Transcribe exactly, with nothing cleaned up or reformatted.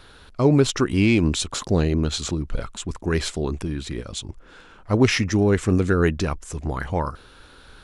"Oh, Mister Eames," exclaimed Missus Lupex with graceful enthusiasm, "I wish you joy from the very depth of my heart."